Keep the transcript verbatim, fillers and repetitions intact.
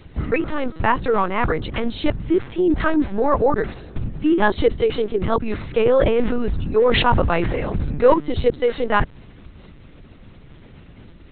three times faster on average and ship fifteen times more orders. See how ShipStation can help you scale and boost your Shopify sales. Go to ShipStation dot com.